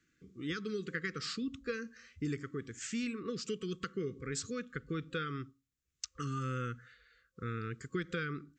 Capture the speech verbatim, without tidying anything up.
Я думал, это какая-то шутка или какой-то фильм, ну, что-то вот такое происходит, какой-то... Э, э, какой-то